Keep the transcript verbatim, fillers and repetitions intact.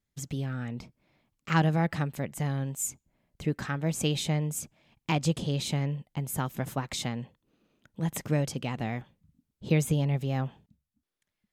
beyond, out of our comfort zones, through conversations, education, and self-reflection. Let's grow together. Here's the interview.